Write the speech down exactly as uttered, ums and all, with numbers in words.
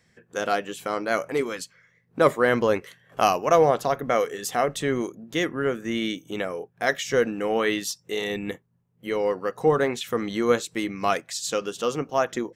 that I just found out. Anyways, enough rambling. Uh, what I want to talk about is how to get rid of the, you know, extra noise in your recordings from U S B mics. So this doesn't apply to